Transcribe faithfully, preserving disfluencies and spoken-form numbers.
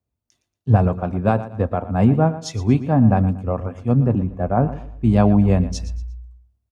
La localidad de Parnaíba se ubica en la microrregión del Litoral piauiense.